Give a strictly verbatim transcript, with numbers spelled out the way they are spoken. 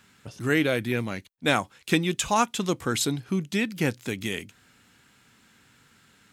Great idea, Mike. Now, can you talk to the person who did get the gig?